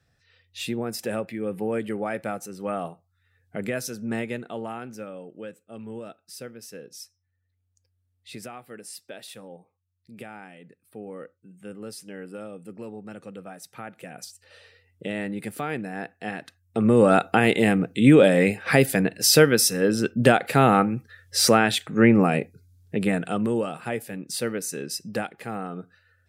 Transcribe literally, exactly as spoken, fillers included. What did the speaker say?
She wants to help you avoid your wipeouts as well. Our guest is Megan Alonso with Amua Services. She's offered a special guide for the listeners of the Global Medical Device Podcast. And you can find that at Amua, I M U A hyphen services dot com slash greenlight. Again, Amua hyphen services dot com